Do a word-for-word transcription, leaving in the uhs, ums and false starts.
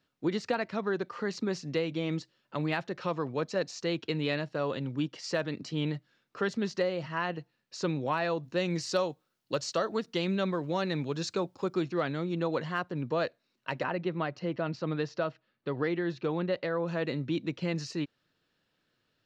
We just got to cover the Christmas Day games, and we have to cover what's at stake in the N F L in Week seventeen. Christmas Day had some wild things, so let's start with game number one, and we'll just go quickly through. I know you know what happened, but I got to give my take on some of this stuff. The Raiders go into Arrowhead and beat the Kansas City